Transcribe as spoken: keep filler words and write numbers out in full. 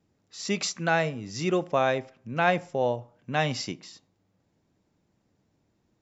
six nine zero five nine four nine six